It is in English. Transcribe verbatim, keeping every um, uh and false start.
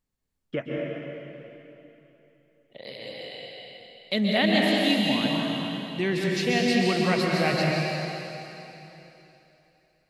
Yeah. And then if he won, there's a chance he would have wrestled Zack Sabre.